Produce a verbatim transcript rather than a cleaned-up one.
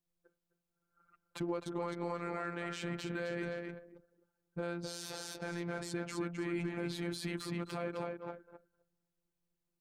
to what's going on in our nation today, as any message would be, as you see from the title.